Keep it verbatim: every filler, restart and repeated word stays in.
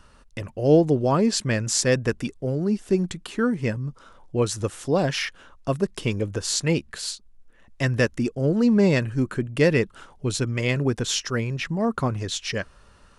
And all the wise men said that the only thing to cure him was the flesh of the king of the snakes, and that the only man who could get it was a man with a strange mark on his chest.